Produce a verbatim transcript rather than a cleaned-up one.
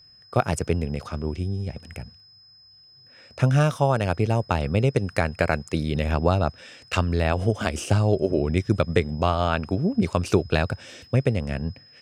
ก็อาจจะเป็นหนึ่งในความรู้ที่ยิ่งใหญ่เหมือนกันทั้งห้าข้อนะครับที่เล่าไปไม่ได้เป็นการการันตีนะครับว่าแบบทำแล้วหายเศร้าโอ้โหนี่คือแบบเบ่งบานกูมีความสุขแล้วก็ไม่เป็นอย่างนั้น